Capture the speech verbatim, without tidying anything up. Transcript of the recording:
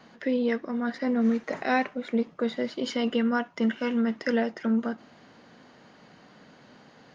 Püüab oma sõnumite äärmuslikkuses isegi Martin Helme teletrumbata.